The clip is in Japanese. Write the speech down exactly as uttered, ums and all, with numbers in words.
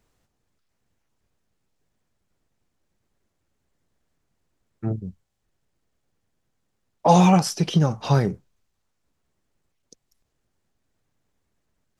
うん。あら、素敵な。はい。